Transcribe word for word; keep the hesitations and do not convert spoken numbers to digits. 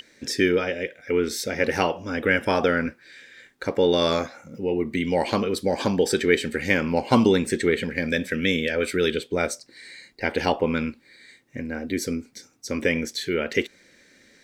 To I, I was I had to help my grandfather in a couple uh what would be more hum it was more humble situation for him, more humbling situation for him than for me. I was really just blessed to have to help him and and uh, do some some things to uh, take.